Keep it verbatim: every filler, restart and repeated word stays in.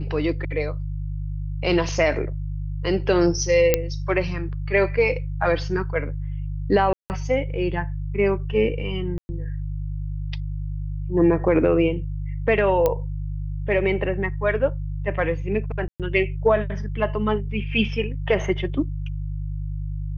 tiempo, yo creo, en hacerlo. Entonces, por ejemplo, creo que, a ver si me acuerdo, la base era, creo que en, no me acuerdo bien, pero, pero mientras me acuerdo, ¿te parece si me cuentas más bien cuál es el plato más difícil que has hecho tú?